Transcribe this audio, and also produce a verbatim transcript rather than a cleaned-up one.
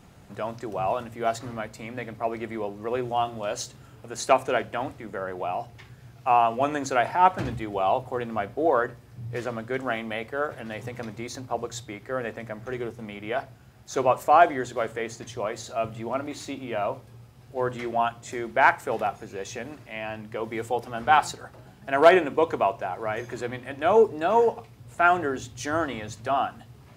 don't do well. And if you ask them to my team, they can probably give you a really long list of the stuff that I don't do very well. Uh, one of the things that I happen to do well, according to my board, is I'm a good rainmaker, and they think I'm a decent public speaker, and they think I'm pretty good with the media. So about five years ago, I faced the choice of, do you want to be C E O, or do you want to backfill that position and go be a full-time ambassador? And I write in a book about that, right? Because I mean, no, no founder's journey is done